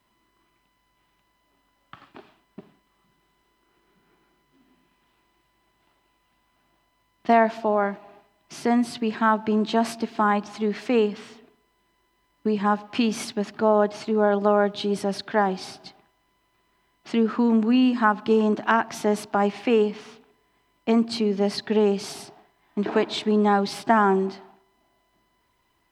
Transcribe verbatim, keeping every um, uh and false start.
Therefore, since we have been justified through faith, we have peace with God through our Lord Jesus Christ, through whom we have gained access by faith into this grace in which we now stand.